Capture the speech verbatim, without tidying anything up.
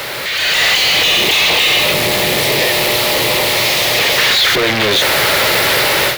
Spring is